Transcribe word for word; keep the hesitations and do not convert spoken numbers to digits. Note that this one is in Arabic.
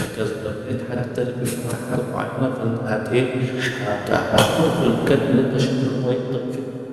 لقيت حتى اللي بيفهم حاجة معينة فأنت هت إيه هت- هتدخل الكلب اللي أنت شايفه إن هو يقدر يفيد.